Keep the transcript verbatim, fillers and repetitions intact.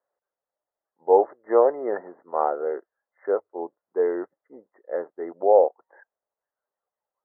Both Johnny and his mother shuffled their feet as they walked.